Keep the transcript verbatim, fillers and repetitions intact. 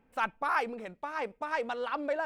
สัตว์ป้ายมึงเห็นป้ายป้ายมันล้ำไหมล่ะ